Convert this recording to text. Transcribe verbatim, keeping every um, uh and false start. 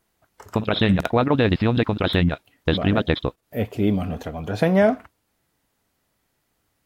Contraseña. Cuadro de edición de contraseña. Escriba vale. texto. Escribimos nuestra contraseña.